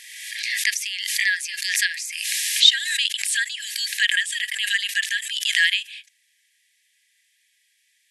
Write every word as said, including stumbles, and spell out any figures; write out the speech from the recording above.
तफसील राजिया गुलजार से। शाम में इंसानी हुकूक पर नजर रखने वाले बरतानवी इदारे